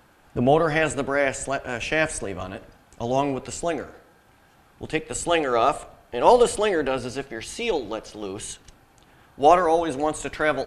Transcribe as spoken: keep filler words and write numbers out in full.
The motor has the brass uh, shaft sleeve on it, along with the slinger. We'll take the slinger off, and all the slinger does is if your seal lets loose, water always wants to travel